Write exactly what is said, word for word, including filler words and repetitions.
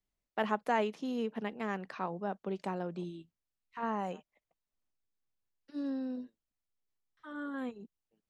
ประทับใจที่พนักงานเขาแบบบริการเราดีใช่อืมใช่